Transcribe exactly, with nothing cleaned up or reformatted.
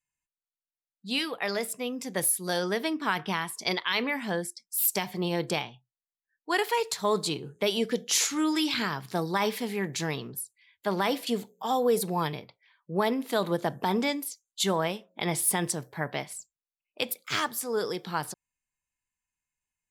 You are listening to the Slow Living Podcast, and I'm your host, Stephanie O'Day. What if I told you that you could truly have the life of your dreams, the life you've always wanted, one filled with abundance, joy, and a sense of purpose? It's absolutely possible.